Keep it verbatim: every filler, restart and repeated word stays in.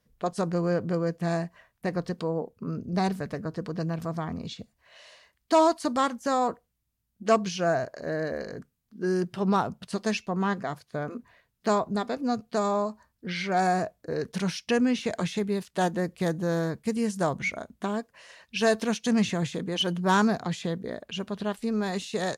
po co były, były te, tego typu nerwy, tego typu denerwowanie się. To, co bardzo dobrze, co też pomaga w tym, to na pewno to, że troszczymy się o siebie wtedy, kiedy, kiedy jest dobrze, tak? Że troszczymy się o siebie, że dbamy o siebie, że potrafimy się